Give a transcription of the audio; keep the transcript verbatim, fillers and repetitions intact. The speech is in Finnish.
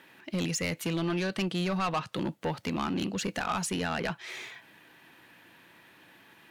Eli se, että silloin on jotenkin jo havahtunut pohtimaan niin kuin sitä asiaa ja